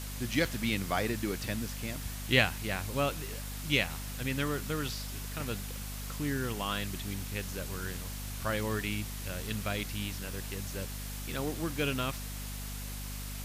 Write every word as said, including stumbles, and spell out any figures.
Did you have to be invited to attend this camp? Yeah, yeah. Well, yeah. I mean, there were there was kind of a clear line between kids that were, you know, priority uh, invitees and other kids that, you know, were, were good enough